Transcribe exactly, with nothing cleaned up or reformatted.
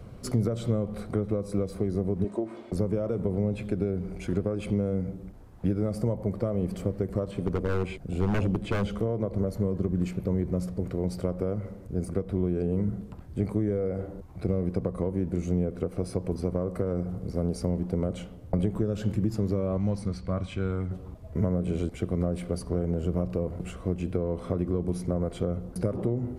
Wszystkim zacznę od gratulacji dla swoich zawodników za wiarę, bo w momencie, kiedy przegrywaliśmy jedenastoma punktami w czwartej kwarcie, wydawało się, że może być ciężko, natomiast my odrobiliśmy tą jedenastopunktową stratę, więc gratuluję im. Dziękuję trenerowi Tabakowi, drużynie Trefla Sopot za walkę, za niesamowity mecz. Dziękuję naszym kibicom za mocne wsparcie. Mam nadzieję, że przekonaliśmy po raz kolejny, że warto przychodzić do hali Globus na mecze startu.